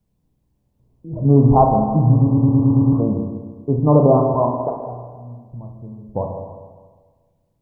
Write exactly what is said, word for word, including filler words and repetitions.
These moves happen. It's not about, oh, to my spot.